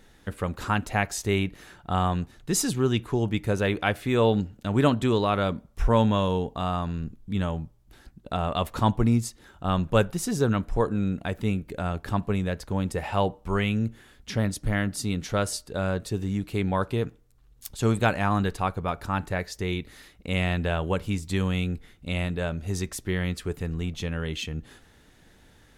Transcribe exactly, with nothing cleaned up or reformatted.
from Contact State. Um, this is really cool because I, I feel we don't do a lot of promo, um, you know, uh, of companies, um, but this is an important, I think, uh, company that's going to help bring transparency and trust uh, to the U K market. So we've got Alan to talk about Contact State and uh, what he's doing and um, his experience within lead generation.